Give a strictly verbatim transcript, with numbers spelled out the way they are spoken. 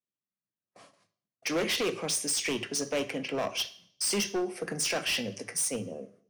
Directly across the street was a vacant lot, suitable for construction of the casino.